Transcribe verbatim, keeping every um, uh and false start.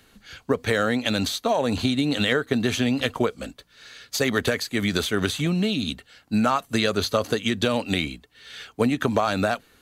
repairing and installing heating and air conditioning equipment. SaberTechs give you the service you need, not the other stuff that you don't need. When you combine that